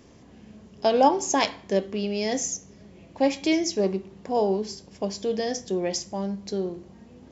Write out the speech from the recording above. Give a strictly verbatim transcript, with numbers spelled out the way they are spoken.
alongside the premiers questions will be posed for students to respond to